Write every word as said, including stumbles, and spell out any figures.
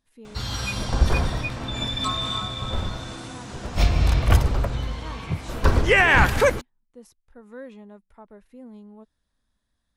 Yeah! This perversion of proper feeling was